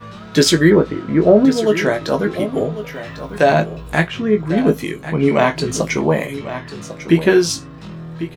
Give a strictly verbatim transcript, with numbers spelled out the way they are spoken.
disagree with you. You only will attract other people that actually agree with you when you act in such a way. Because